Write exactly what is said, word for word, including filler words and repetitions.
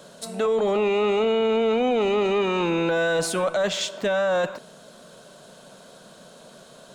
يصدر الناس أشتاتا